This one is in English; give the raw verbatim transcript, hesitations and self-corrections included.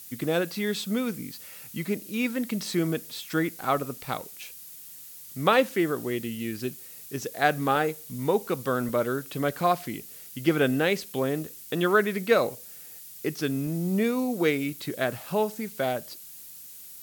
You can add it to your smoothies. You can even consume it straight out of the pouch. My favorite way to use it is to add my mocha burn butter to my coffee. You give it a nice blend and you're ready to go. It's a new way to add healthy fats